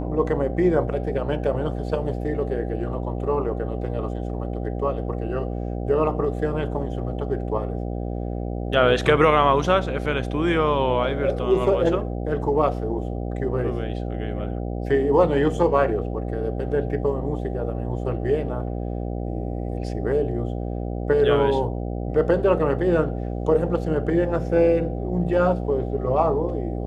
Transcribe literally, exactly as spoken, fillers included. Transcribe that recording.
lo que me pidan prácticamente, a menos que sea un estilo que, que yo no controle o que no tenga los instrumentos virtuales, porque yo, yo hago las producciones con instrumentos virtuales. Ya ves, ¿qué programa usas? ¿F L Studio, Ableton o algo de eso? El, el Cubase uso, Cubase. Cubase, ok, vale. Sí, bueno, yo uso varios, porque depende del tipo de música, también uso el Viena y el Sibelius, pero depende de lo que me pidan. Por ejemplo, si me piden hacer un jazz, pues lo hago y